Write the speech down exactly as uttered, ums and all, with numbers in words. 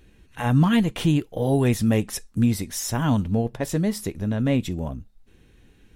A minor key always makes music sound more pessimistic than a major one.